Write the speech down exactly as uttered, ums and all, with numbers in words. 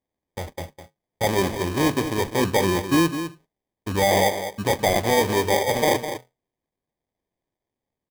tanulkozó, és ez hogy derül ki, hogy a igazából, hogy a